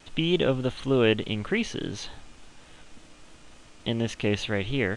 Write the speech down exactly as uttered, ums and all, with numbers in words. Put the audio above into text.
speed of the fluid increases, in this case right here,